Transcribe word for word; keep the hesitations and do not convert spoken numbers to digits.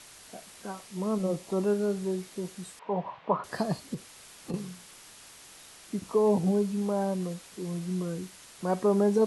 Mano, todas as vezes que eu fiz ficou porcaria. Ficou ruim demais, mano. Ficou ruim demais. Mas pelo menos eu